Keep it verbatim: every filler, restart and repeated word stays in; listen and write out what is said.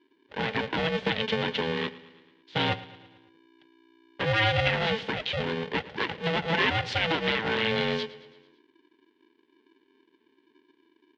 I don't want to fight too much on that. So, I'm not going to really fight you on that. What I would say about that, Ryan, is